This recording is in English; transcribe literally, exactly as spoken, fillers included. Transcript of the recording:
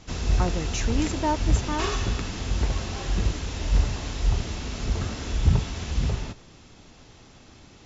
Are there trees about this house?